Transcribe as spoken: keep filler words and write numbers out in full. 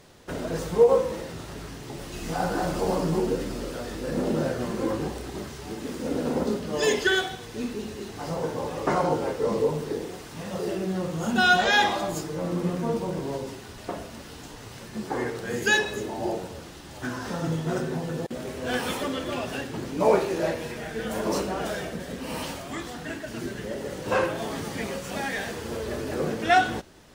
Nooit gedaan.